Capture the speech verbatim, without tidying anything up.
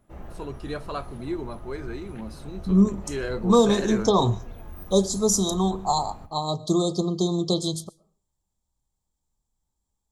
Falou que queria falar comigo uma coisa aí, um assunto hum, que é mano, sério. Então, é tipo assim, eu não, a, a true é que eu não tenho muita gente pra